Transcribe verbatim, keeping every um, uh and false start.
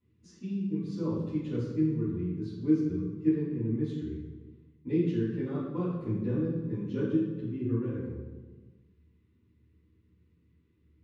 He himself teach us inwardly this wisdom hidden in a mystery, nature cannot but condemn it and judge it to be heretical.